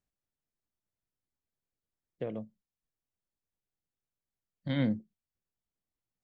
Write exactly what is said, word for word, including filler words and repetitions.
चलो। हम्म।